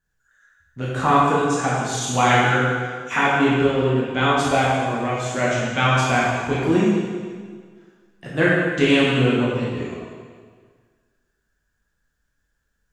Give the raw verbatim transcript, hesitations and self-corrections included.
The confidence, have the swagger, have the ability to bounce back from a rough stretch and bounce back quickly. And they're damn good at what they do.